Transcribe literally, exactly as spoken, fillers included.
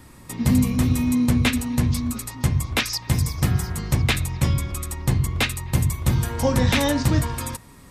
Hold your hands with